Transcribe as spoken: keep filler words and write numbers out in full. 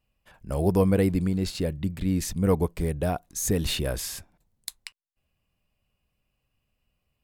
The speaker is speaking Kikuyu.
na ũgũthomera ithimi-inĩ cia degrees mĩrongo kenda Celsius.